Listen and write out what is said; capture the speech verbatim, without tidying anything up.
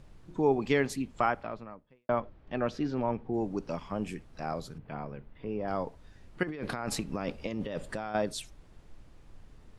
pool with guaranteed five thousand dollars payout, and our season-long pool with a one hundred thousand dollars payout. Premium content like in-depth guides,